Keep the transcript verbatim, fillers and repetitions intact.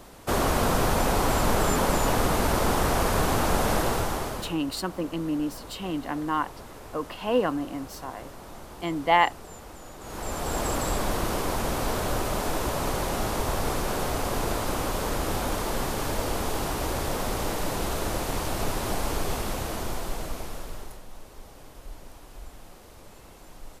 Change. Something in me needs to change. I'm not okay on the inside. And that